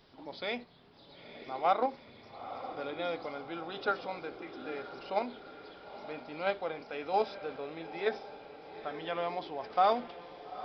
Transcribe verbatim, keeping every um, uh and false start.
José Navarro, de la línea de con el Bill Richardson de, de Tucson, veintinueve cuarenta y dos del dos mil diez, también ya lo habíamos subastado.